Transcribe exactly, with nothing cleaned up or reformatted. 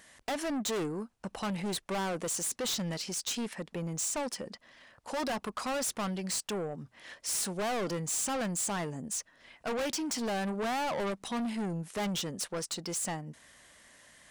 Evan Dhu, upon whose brow the suspicion that his chief had been insulted, called up a corresponding storm, swelled in sullen silence, awaiting to learn where or upon whom vengeance was to descend.